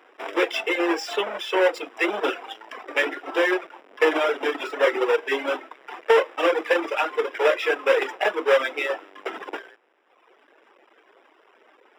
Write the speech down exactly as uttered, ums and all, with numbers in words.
which is some sort of demon. Maybe from Doom, who knows, maybe just a regular old demon. But another thing to add to the collection that is ever growing here